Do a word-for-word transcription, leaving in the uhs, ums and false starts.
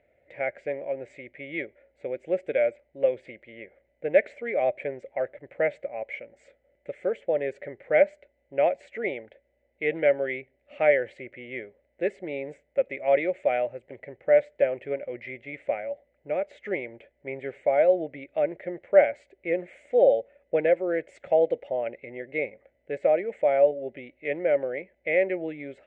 taxing on the C P U, so it's listed as low C P U. The next three options are compressed options. The first one is compressed, not streamed, in-memory, higher C P U. This means that the audio file has been compressed down to an O G G file. Not streamed means your file will be uncompressed in full whenever it's called upon in your game. This audio file will be in memory, and it will use